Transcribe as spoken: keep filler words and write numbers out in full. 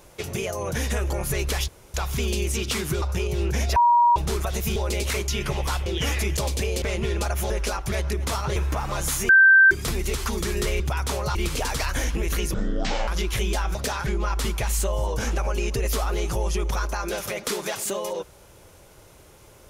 Un conseil cache ta fille si tu veux pin. Boule va tes filles, on est critique comme on rappelle. Tu t'en pines, mais nul m'a la faute d'être là prête de parler. Pas ma zi, plus des coups de lait, pas qu'on l'a dit gaga. Maîtrise, j'écris avocat, ma Picasso. Dans mon lit tous les soirs négro, je prends ta meuf recto verso.